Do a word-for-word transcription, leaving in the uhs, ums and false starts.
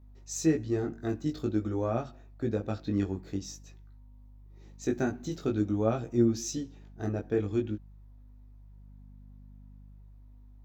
C'est bien un titre de gloire que d'appartenir au Christ. C'est un titre de gloire et aussi un appel redouté.